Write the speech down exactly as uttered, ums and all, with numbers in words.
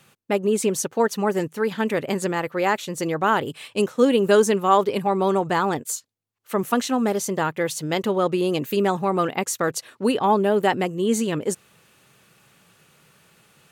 Magnesium supports more than three hundred enzymatic reactions in your body, including those involved in hormonal balance. From functional medicine doctors to mental well-being and female hormone experts, we all know that magnesium is